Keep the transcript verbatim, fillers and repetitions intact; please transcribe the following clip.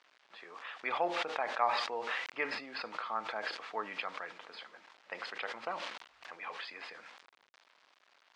We hope that that gospel gives you some context before you jump right into the sermon. Thanks for checking us out, and we hope to see you soon.